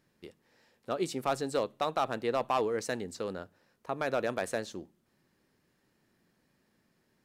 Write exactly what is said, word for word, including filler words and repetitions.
点。然后疫情发生之后，当大盘跌到八五二三点之后呢，它卖到两百三十五。